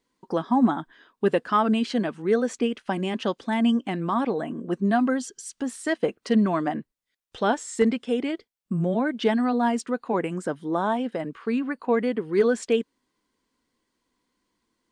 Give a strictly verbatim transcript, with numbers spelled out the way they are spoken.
Oklahoma, with a combination of real estate financial planning and modeling with numbers specific to Norman, plus syndicated, more generalized recordings of live and pre-recorded real estate